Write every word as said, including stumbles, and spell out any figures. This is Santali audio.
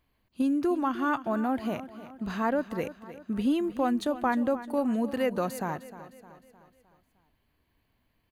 ᱦᱤᱱᱫᱩ ᱢᱟᱦᱟ ᱚᱱᱚᱬᱦᱮ ᱵᱷᱟᱨᱚᱛ ᱨᱮ ᱵᱷᱤᱢ ᱯᱚᱧᱪᱚ ᱯᱟᱱᱰᱚᱵ ᱠᱚ ᱢᱩᱫᱽᱨᱮ ᱫᱚᱥᱟᱨ᱾